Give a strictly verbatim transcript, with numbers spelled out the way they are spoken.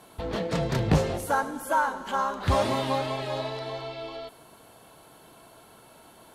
สรรสร้างทางคน